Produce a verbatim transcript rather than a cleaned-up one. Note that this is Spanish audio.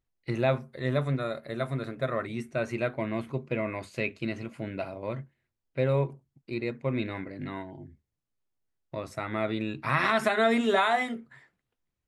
Es la, es la, funda- es la fundación terrorista, sí la conozco, pero no sé quién es el fundador. Pero iré por mi nombre, no. Osama Bin... ¡Ah! Osama Bin Laden.